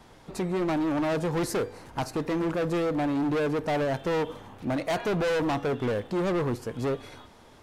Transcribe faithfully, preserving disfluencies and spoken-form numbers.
হচ্ছে গিয়ে মানে ওনারা যে হয়েছে আজকে টেন্ডুলকার যে মানে ইন্ডিয়া যে তার এত মানে এত বড় মাপের প্লেয়ার কিভাবে হয়েছে যে